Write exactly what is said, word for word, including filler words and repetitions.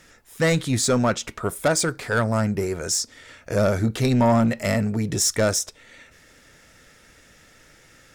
Thank you so much to Professor Caroline Davis, uh, who came on and we discussed